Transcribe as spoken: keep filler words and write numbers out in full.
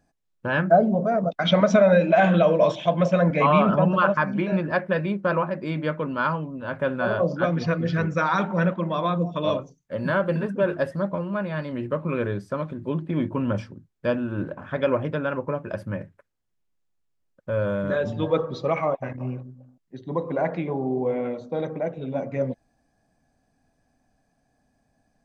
فاهم؟ ايوه فاهمك، عشان مثلا الاهل او الاصحاب مثلا جايبين، اه فانت هم خلاص تيجي حابين تاكل. الاكله دي، فالواحد ايه بياكل معاهم، اكلنا خلاص بقى، اكل مش هن- مش خفيف. هنزعلكم، هناكل مع بعض اه وخلاص. انما بالنسبه للاسماك عموما يعني مش باكل غير السمك البلطي ويكون مشوي، ده الحاجه الوحيده اللي انا باكلها في الاسماك. آه. لا اسلوبك بصراحه يعني، اسلوبك في الاكل وستايلك في الاكل لا جامد.